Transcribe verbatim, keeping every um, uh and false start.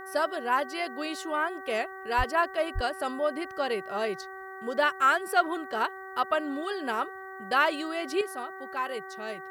सब राज्य गुइशुआंगकेँ राजा कहि कऽ सम्बोधित करैत अछि, मुदा आनसब हुनका अपन मूल नाम दा युएझी सँ पुकारैत छथि।